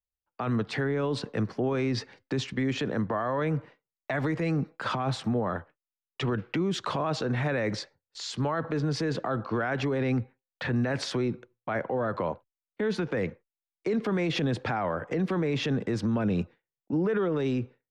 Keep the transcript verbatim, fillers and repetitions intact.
on materials, employees, distribution, and borrowing, everything costs more. To reduce costs and headaches, smart businesses are graduating to NetSuite by Oracle. Here's the thing. Information is power. Information is money. Literally,